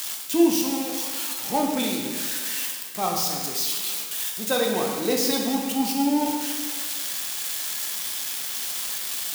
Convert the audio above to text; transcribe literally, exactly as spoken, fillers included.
toujours remplis par le Saint-Esprit. Dites avec moi, laissez-vous toujours